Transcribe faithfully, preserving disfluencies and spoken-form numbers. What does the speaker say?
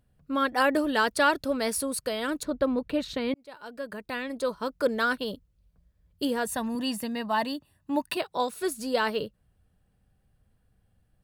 मां ॾाढो लाचारु थो महसूसु कयां छो त मूंखे शयुनि जा अघ घटाइण जो हक़ नाहे। इहा समूरी ज़िमेवारी मुख्य आफ़ीस जी आहे।